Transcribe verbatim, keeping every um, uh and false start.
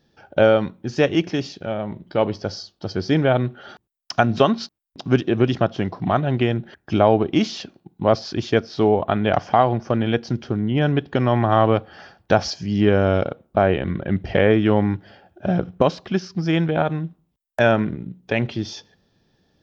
Ähm, ist sehr eklig, ähm, glaube ich, dass, dass wir es sehen werden. Ansonsten würde würd ich mal zu den Commandern gehen. Glaube ich, was ich jetzt so an der Erfahrung von den letzten Turnieren mitgenommen habe, dass wir bei im Imperium äh, Bosklisten sehen werden. Ähm, denke ich,